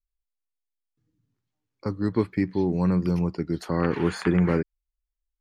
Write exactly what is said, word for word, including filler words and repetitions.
A group of people, one of them with a guitar, was sitting by the